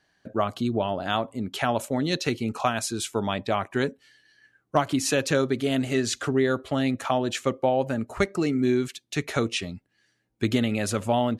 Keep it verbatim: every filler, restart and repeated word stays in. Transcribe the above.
Rocky while out in California taking classes for my doctorate. Rocky Seto began his career playing college football, then quickly moved to coaching. Beginning as a volunteer